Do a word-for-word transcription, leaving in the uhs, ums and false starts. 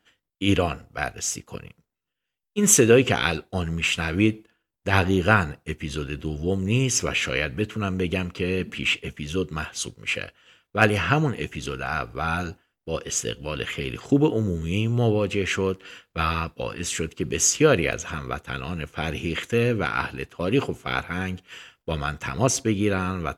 ایران بررسی کنیم. این صدایی که الان میشنوید دقیقاً اپیزود دوم نیست و شاید بتونم بگم که پیش اپیزود محسوب میشه، ولی همون اپیزود اول با استقبال خیلی خوب عمومی مواجه شد و باعث شد که بسیاری از هموطنان فرهیخته و اهل تاریخ و فرهنگ با من تماس بگیرن و